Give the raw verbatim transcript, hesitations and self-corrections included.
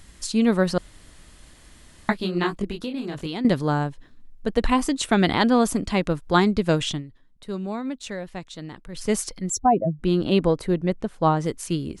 It's universal, marking not the beginning of the end of love, but the passage from an adolescent type of blind devotion to a more mature affection that persists in spite of being able to admit the flaws it sees.